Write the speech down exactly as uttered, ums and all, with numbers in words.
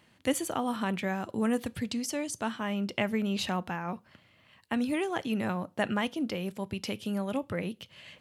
This is Alejandra, one of the producers behind Every Knee Shall Bow. I'm here to let you know that Mike and Dave will be taking a little break